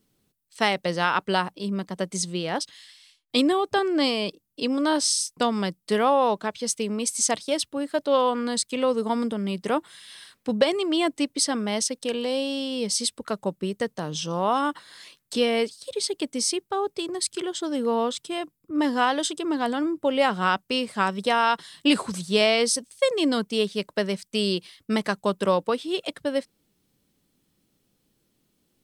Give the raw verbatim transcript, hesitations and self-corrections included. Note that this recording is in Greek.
θα έπαιζα, απλά είμαι κατά της βίας, είναι όταν ε, ήμουνα στο μετρό κάποια στιγμή στις αρχές που είχα τον σκύλο οδηγό μου τον Νίτρο, που μπαίνει μία τύπισσα μέσα και λέει εσείς που κακοποιείτε τα ζώα, και γύρισα και της είπα ότι είναι σκύλος οδηγός και μεγάλωσε και μεγαλώνει με πολύ αγάπη, χάδια, λιχουδιές. Δεν είναι ότι έχει εκπαιδευτεί με κακό τρόπο, έχει εκπαιδευτεί